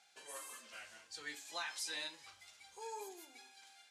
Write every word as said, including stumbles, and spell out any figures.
So he flaps in. Woo!